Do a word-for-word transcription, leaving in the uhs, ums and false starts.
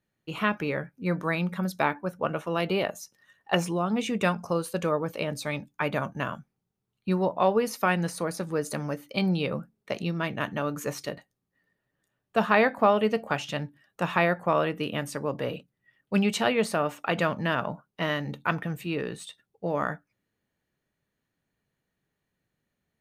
Be happier, your brain comes back with wonderful ideas. As long as you don't close the door with answering, I don't know. You will always find the source of wisdom within you that you might not know existed. The higher quality the question, the higher quality the answer will be. When you tell yourself, I don't know, and I'm confused, or